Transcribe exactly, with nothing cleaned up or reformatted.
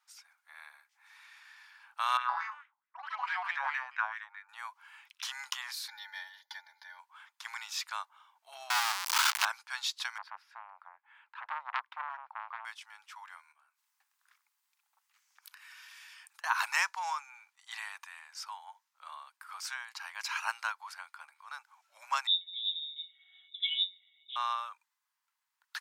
예. 아, 오늘의 다이리는요 김길수님의 얘기였는데요. 김은희 씨가 오 남편 시점에서 쓴 걸 다들 이렇게만 공감해주면 좋으련만. 안 해본 일에 대해서 어, 그것을 자기가 잘한다고 생각하는 거는 오만이. 어,